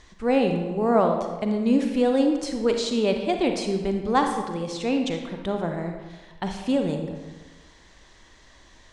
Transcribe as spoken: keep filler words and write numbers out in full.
brain, world, and a new feeling to which she had hitherto been blessedly a stranger crept over her. A feeling